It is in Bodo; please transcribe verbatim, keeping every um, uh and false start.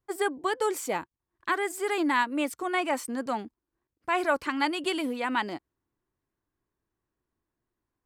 जोबोद अलसिया आरो जिरायना मेचखौ नायगासिनो दं। बायह्रायाव थांनानै गेलेहैया मानो?